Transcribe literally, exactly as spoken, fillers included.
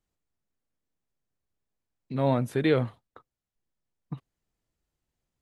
No, ¿en serio?